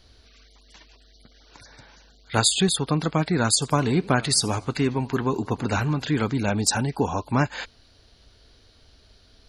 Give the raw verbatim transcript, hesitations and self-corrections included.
राष्ट्रिय स्वतन्त्र party राष्ट्रपाले party सभापति एवं पूर्व उप प्रधानमन्त्री रवि लामिछानेको हकमा